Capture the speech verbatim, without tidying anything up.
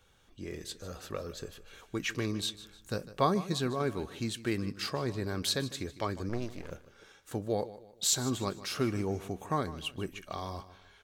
years Earth relative, which means that by his arrival he's been tried in absentia by the media for what sounds like truly awful crimes, which are